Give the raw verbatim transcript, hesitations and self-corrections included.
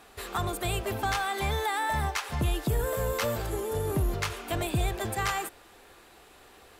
Almost make me fall in love. Yeah, you got me hypnotized.